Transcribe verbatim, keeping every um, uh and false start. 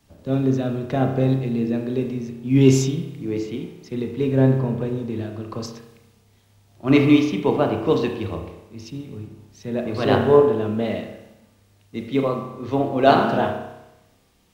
Donc les Américains appellent et les Anglais disent U S C. U S C. C'est les plus grandes compagnies de la Gold Coast. On est venu ici pour voir des courses de pirogues. Ici, oui. C'est voilà. Au bord de la mer. Les pirogues vont au large.